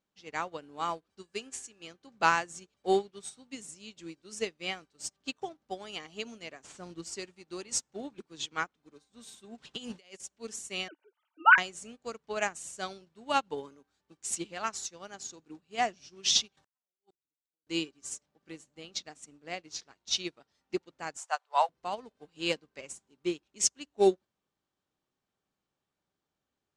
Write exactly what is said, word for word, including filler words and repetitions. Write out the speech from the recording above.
geral anual do vencimento base ou do subsídio e dos eventos que compõem a remuneração dos servidores públicos de Mato Grosso do Sul em dez por cento, mais incorporação do abono, no que se relaciona sobre o reajuste dos poderes. O presidente da Assembleia Legislativa, deputado estadual Paulo Corrêa, do P S D B, explicou